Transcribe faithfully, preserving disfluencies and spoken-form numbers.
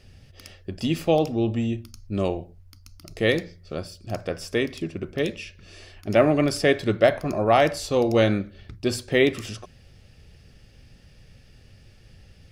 The default will be no. Okay, so let's have that state here to the page. And then we're going to say to the background, all right, so when this page, which is